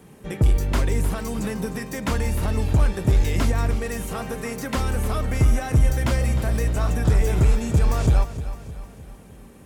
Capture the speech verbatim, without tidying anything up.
बड़े सानू निंद दे बड़े सानू भंड दे यार मेरे संत दे जबान सांभे यारियां ते मेरी थले दंद दे।